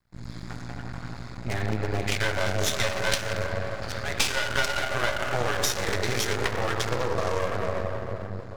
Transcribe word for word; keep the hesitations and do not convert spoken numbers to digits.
Yeah, I need to make sure that I just get that, make sure I've got the correct chords here. These are the chords for the lower.